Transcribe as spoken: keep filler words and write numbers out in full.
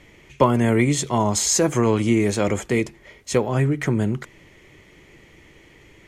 Binaries are several years out of date, so I recommend